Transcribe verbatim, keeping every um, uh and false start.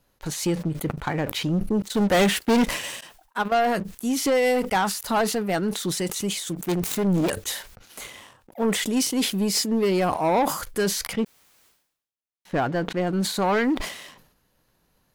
passiert mit den Palatschinken zum Beispiel. Aber diese Gasthäuser werden zusätzlich subventioniert. Und schließlich wissen wir ja auch, dass Kritiker gefördert werden sollen.